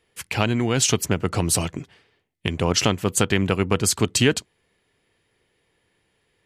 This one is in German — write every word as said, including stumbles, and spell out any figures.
keinen U S-Schutz mehr bekommen sollten. In Deutschland wird seitdem darüber diskutiert